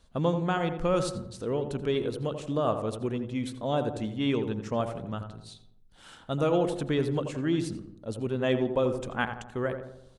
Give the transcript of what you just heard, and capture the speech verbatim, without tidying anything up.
Among married persons there ought to be as much love as would induce either to yield in trifling matters, and there ought to be as much reason as would enable both to act correctly.